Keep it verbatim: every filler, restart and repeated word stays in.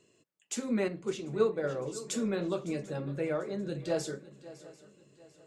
Two men pushing wheelbarrows, two men looking at them. They are in the desert.